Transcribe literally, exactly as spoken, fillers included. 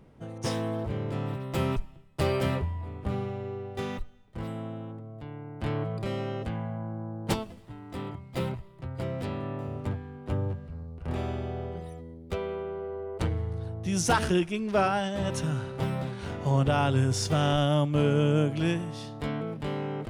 Die Sache ging weiter und alles war möglich.